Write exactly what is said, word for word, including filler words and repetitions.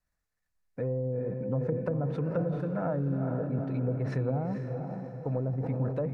eh, no afectan absolutamente nada y, y- y lo que se da, como las dificultades